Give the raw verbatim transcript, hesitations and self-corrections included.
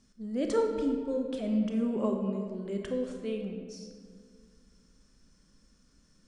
Little people can do only little things.